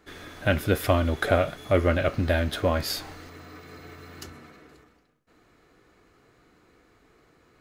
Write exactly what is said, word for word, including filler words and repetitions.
And for the final cut, I run it up and down twice.